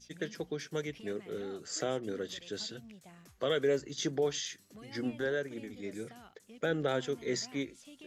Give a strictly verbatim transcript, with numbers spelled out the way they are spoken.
fikir çok hoşuma gitmiyor, e, sarmıyor açıkçası. Bana biraz içi boş cümleler gibi geliyor. Ben daha çok eski